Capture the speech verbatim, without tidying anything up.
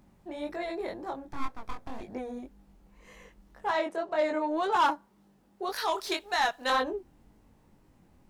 นี้ก็ยังเห็นทำตาปกติดีใครจะไปรู้ล่ะว่าเขาคิดแบบนั้น